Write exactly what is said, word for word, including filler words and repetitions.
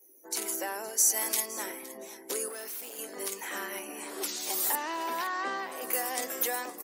two thousand nine, we were feeling high, and I got drunk.